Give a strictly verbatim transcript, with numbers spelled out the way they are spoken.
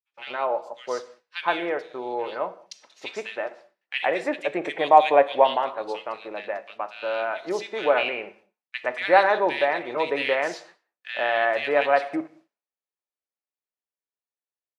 now, of course, I'm here to, you know, to fix that. And this, I think it came out like one month ago, something like that. But uh, you'll see what I mean. Like they are an idol band, you know, they dance. Uh, they have like few